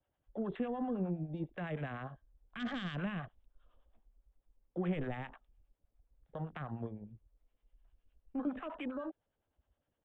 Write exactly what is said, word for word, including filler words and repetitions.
กูเชื่อว่ามึงดีใจนะอาหารน่ะกูเห็นแล้วส้มตำมึงมึงชอบกินส้ม